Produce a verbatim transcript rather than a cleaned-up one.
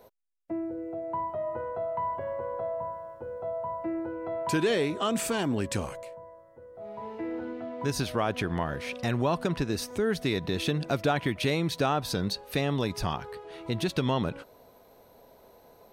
Today on Family Talk. This is Roger Marsh, and welcome to this Thursday edition of Doctor James Dobson's Family Talk. In just a moment,